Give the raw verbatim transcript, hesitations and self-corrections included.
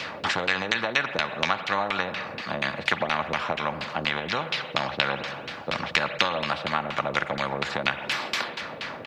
Y sobre el nivel de alerta, lo más probable eh, es que podamos bajarlo a nivel dos. Vamos a ver, nos queda toda una semana para ver cómo evoluciona.